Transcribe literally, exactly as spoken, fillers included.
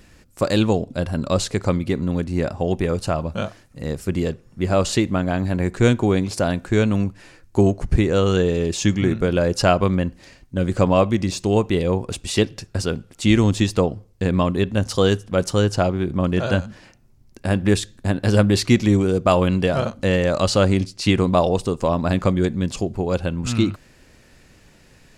for alvor, at han også skal komme igennem nogle af de her hårde bjergetapper. Ja. Øh, fordi at vi har jo set mange gange, at han kan køre en god enkeltstart, han kører nogle gode kuperede øh, cykelløb mm. eller etapper, men når vi kommer op i de store bjerge, og specielt, altså Giroen sidste år, øh, Mount Etna, tredje, var det tredje etape i Mount Etna, ja, ja. Han bliver, han, altså han bliver skidt lige ud af bagenden der, ja. øh, og så er hele Giroen bare overstået for ham, og han kom jo ind med en tro på, at han måske... Mm.